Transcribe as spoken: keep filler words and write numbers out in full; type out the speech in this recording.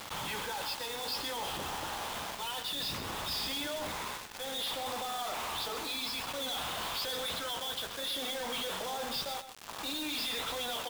You've got stainless steel latches, sealed, finished on the bottom. So easy cleanup. Say we throw a bunch of fish in here and we get blood and stuff, easy to clean up